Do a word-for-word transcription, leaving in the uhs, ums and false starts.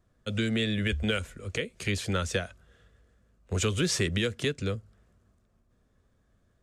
en deux mille huit neuf, là, OK? Crise financière. Aujourd'hui, c'est BioKit, là.